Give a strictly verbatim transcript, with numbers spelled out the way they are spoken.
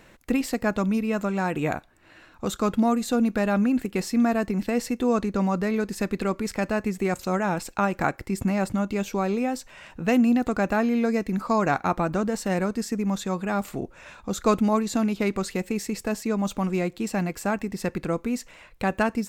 τρία εκατομμύρια δολάρια. Ο Σκοτ Μόρισον υπεραμείνθηκε σήμερα την θέση του ότι το μοντέλο της Επιτροπής κατά της Διαφθοράς, άι κέι, της Νέας Νότιας Ουαλίας δεν είναι το κατάλληλο για την χώρα, απαντώντας σε ερώτηση δημοσιογράφου. Ο Σκοτ Μόρισον είχε υποσχεθεί σύσταση Ομοσπονδιακής Ανεξάρτητης Επιτροπής κατά της